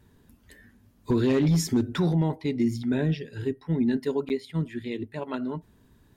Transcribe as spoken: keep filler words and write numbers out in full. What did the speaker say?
Au réalisme tourmenté des images répond une interrogation du réel permanente